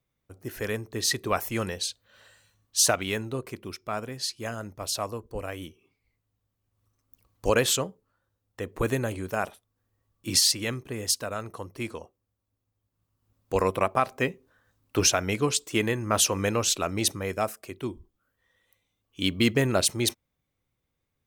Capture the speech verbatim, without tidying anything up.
diferentes situaciones, sabiendo que tus padres ya han pasado por ahí. Por eso, te pueden ayudar y siempre estarán contigo. Por otra parte, tus amigos tienen más o menos la misma edad que tú y viven las mismas